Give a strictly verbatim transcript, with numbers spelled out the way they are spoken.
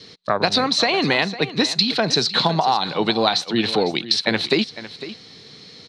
Probably. That's what I'm saying, man. Like, this defense has come on over the last three to four weeks. And if they